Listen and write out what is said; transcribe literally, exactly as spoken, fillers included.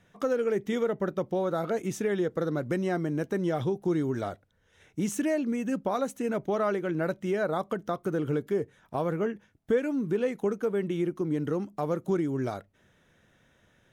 தாக்குதல்களை தீவிரப்படுத்தப் போவதாக இஸ்ரேலிய பிரதமர் பென்யாமின் நெத்தன்யாஹூ கூறியுள்ளார். இஸ்ரேல் மீது பாலஸ்தீன போராளிகள் நடத்திய ராக்கெட் தாக்குதல்களுக்கு அவர்கள் பெரும் விலை கொடுக்க வேண்டியிருக்கும் என்றும் அவர் கூறியுள்ளார்.